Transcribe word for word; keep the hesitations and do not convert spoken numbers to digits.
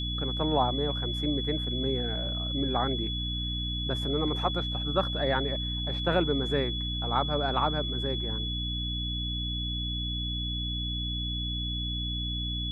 ممكن اطلع مية وخمسين ميتين في المية من اللي عندي، بس ان انا ما اتحطش تحت ضغط، يعني اشتغل بمزاج، العبها بقى العبها بمزاج يعني.